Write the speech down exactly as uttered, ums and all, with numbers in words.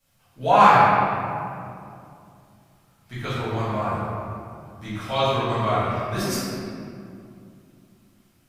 Why? Because we're one body. Because we're one body. This is